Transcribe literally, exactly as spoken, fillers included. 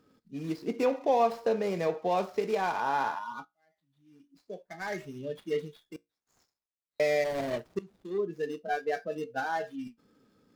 Isso. E tem o pós também, né? O pós seria a, a parte de estocagem, onde a gente tem é, sensores ali para ver a qualidade